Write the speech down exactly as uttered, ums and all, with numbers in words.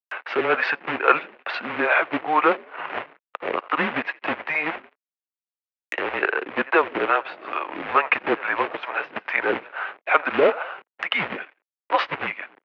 السنة هذه ستمية ألف. بس اللي أحب أقوله طريقة التقديم يعني قدمت أنا بس ما انكتب لي ما بس من هالستين ألف الحمد لله دقيقة نص دقيقة